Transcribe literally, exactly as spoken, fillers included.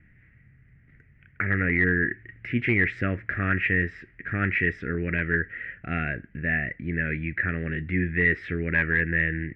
I don't know, you're teaching yourself conscious, conscious or whatever, uh, that, you know, you kind of want to do this or whatever, and then